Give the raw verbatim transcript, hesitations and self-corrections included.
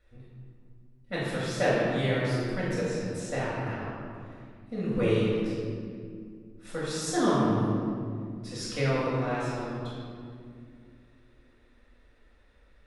And for seven years the princess had sat now and waited for someone to scale the glass mountain.